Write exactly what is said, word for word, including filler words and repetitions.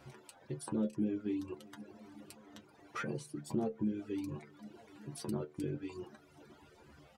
It's not moving. Press, it's not moving. It's not moving.